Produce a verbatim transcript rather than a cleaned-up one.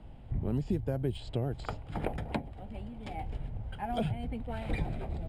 Let me see if that bitch starts. Okay, you do that. I don't want anything flying out.